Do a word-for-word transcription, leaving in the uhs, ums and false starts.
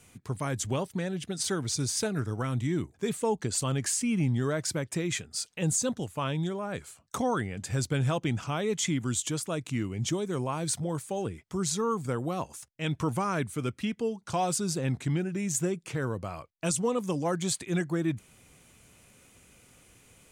provides wealth management services centered around you. They focus on exceeding your expectations and simplifying your life. Corient has been helping high achievers just like you enjoy their lives more fully, preserve their wealth, and provide for the people, causes, and communities they care about. As one of the largest integrated